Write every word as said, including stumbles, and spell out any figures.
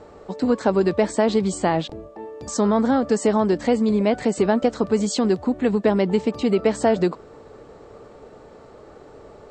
pour tous vos travaux de perçage et vissage. Son mandrin autoserrant de treize millimètres et ses vingt-quatre positions de couple vous permettent d'effectuer des perçages de